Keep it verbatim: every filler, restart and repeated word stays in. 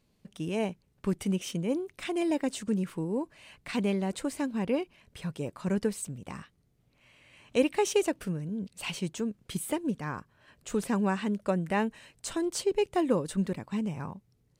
기에 보트닉 씨는 카넬라가 죽은 이후 카넬라 초상화를 벽에 걸어뒀습니다. 에리카 씨의 작품은 사실 좀 비쌉니다. 초상화 한 건당 천칠백 달러 정도라고 하네요.